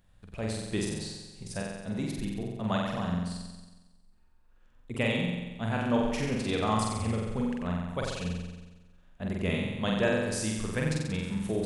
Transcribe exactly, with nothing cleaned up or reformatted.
"A place of business," he said, "and these people are my clients." Again, I had an opportunity of asking him a point-blank question, and again my delicacy prevented me from forcing